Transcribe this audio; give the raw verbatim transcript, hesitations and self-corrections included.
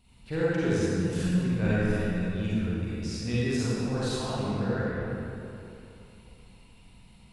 Character is an infinitely better thing than either of these, and it is a corresponding variable.